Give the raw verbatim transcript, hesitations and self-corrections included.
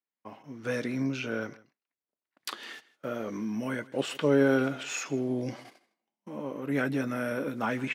verím, že moje postoje sú riadené najvyšším